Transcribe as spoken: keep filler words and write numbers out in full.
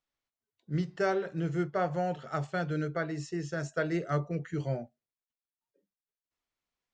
Mittal ne veut pas vendre afin de ne pas laisser s'installer un concurrent.